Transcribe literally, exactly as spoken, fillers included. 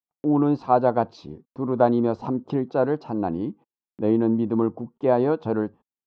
우는 사자같이 두루다니며 삼킬 자를 찾나니 너희는 믿음을 굳게 하여 저를